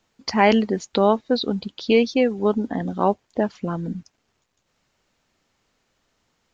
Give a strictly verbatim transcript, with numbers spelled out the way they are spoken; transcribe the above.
Teile des Dorfes und die Kirche wurden ein Raub der Flammen.